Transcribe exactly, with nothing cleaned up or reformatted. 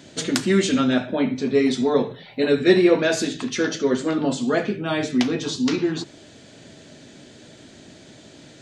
confusion on that point in today's world. In a video message to churchgoers, one of the most recognized religious leaders